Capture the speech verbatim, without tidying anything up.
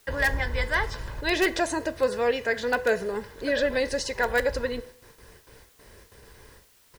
Regularnie odwiedzać? No jeżeli czas na to pozwoli, także na pewno. Jeżeli będzie coś ciekawego, to będzie